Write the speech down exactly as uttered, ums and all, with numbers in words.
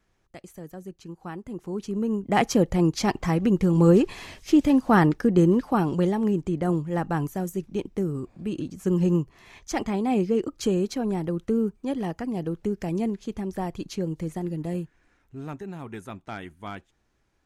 Tại Sở Giao dịch Chứng khoán Thành phố Hồ Chí Minh đã trở thành trạng thái bình thường mới khi thanh khoản cứ đến khoảng mười lăm nghìn tỷ đồng là bảng giao dịch điện tử bị dừng hình. Trạng thái này gây ức chế cho nhà đầu tư, nhất là các nhà đầu tư cá nhân khi tham gia thị trường thời gian gần đây. Làm thế nào để giảm tải và